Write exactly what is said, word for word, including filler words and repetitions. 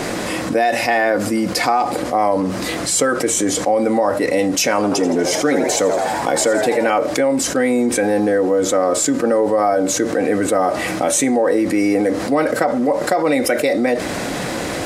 that have the top um, surfaces on the market and challenging the screens. So I started taking out film screens, and then there was uh, Supernova and Super. It was uh, uh, Seymour A V and one a couple a couple names I can't mention.